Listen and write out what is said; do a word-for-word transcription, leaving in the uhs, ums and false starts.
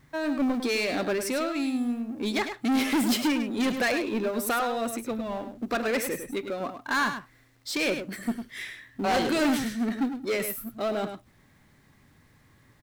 como que apareció y, y ya, y, y está ahí, y lo he usado así como un par de veces, y es como, ah, shit, not good, yes, oh no.